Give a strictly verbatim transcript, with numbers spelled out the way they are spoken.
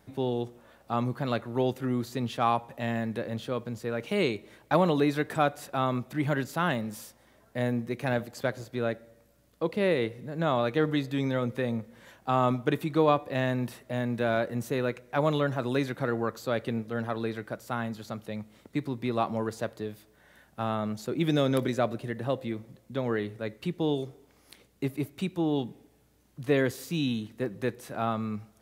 people um, who kind of like roll through SynShop and and show up and say like, hey, I want to laser cut um, three hundred signs, and they kind of expect us to be like, okay, no, like everybody's doing their own thing. Um, but if you go up and and uh, and say like, I want to learn how the laser cutter works, so I can learn how to laser cut signs or something, people would be a lot more receptive. Um, so even though nobody's obligated to help you, don't worry. Like people, if if people there see that that um,